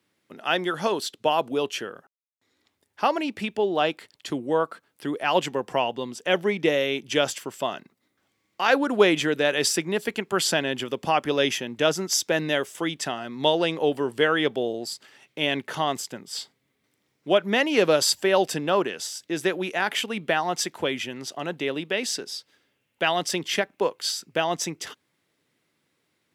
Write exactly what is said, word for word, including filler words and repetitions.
I'm your host, Bob Wiltshire. How many people like to work through algebra problems every day just for fun? I would wager that a significant percentage of the population doesn't spend their free time mulling over variables and constants. What many of us fail to notice is that we actually balance equations on a daily basis, balancing checkbooks, balancing time.